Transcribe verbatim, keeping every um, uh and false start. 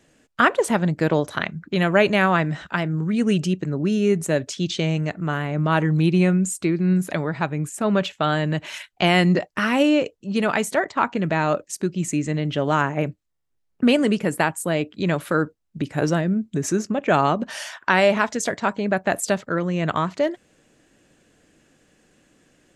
I'm just having a good old time. You know, right now I'm I'm really deep in the weeds of teaching my modern medium students, and we're having so much fun. And I, you know, I start talking about spooky season in July, mainly because that's like, you know, for because I'm this is my job, I have to start talking about that stuff early and often.